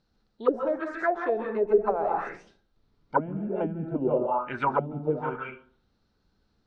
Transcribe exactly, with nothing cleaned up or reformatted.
Listener discretion is advised. Brand new to law is a relatively